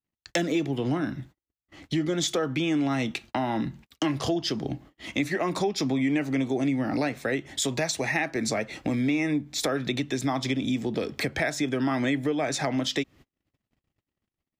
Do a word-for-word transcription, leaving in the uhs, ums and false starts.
unable to learn. You're going to start being like um uncoachable. And if you're uncoachable, you're never going to go anywhere in life, right? So that's what happens. Like when man started to get this knowledge of good and evil, the capacity of their mind, when they realize how much they